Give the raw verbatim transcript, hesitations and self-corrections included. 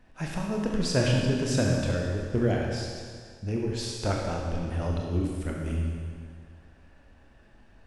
I followed the procession to the cemetery with the rest. They were stuck up and held aloof from me.